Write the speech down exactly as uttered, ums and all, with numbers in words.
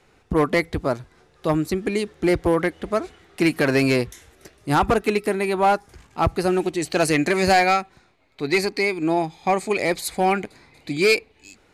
Protect पर, तो हम सिंपली प्ले प्रोटेक्ट पर क्लिक कर देंगे। यहाँ पर क्लिक करने के बाद आपके सामने कुछ इस तरह से इंटरफेस आएगा। तो देख सकते हैं नो हार्मफुल एप्स फाउंड, तो ये